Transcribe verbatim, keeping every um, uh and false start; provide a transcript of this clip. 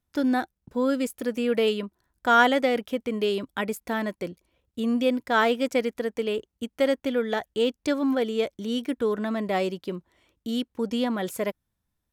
ത്തുന്ന ഭൂവിസ്തൃതിയുടെയും കാലദൈർഘ്യത്തിന്റെയും അടിസ്ഥാനത്തിൽ ഇന്ത്യൻ കായികചരിത്രത്തിലെ ഇത്തരത്തിലുള്ള ഏറ്റവും വലിയ ലീഗ് ടൂർണമെന്റായിരിക്കും ഈ പുതിയ മത്സര